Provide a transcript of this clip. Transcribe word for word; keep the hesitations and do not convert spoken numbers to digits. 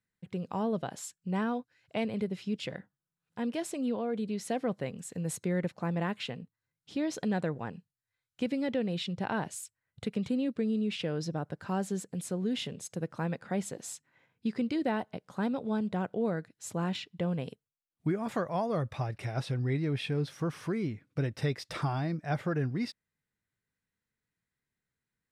affecting all of us, now and into the future. I'm guessing you already do several things in the spirit of climate action. Here's another one. Giving a donation to us to continue bringing you shows about the causes and solutions to the climate crisis. You can do that at climate one dot org slash donate. We offer all our podcasts and radio shows for free, but it takes time, effort, and research